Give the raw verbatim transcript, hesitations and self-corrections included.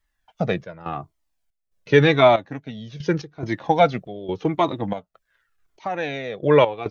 하다 있잖아. 걔네가 그렇게 이십 센티미터까지 커가지고 손바닥 그 막 팔에 올라와가지고